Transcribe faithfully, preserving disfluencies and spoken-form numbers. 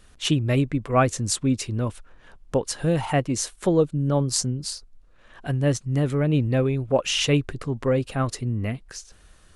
She may be bright and sweet enough, but her head is full of nonsense, and there's never any knowing what shape it'll break out in next.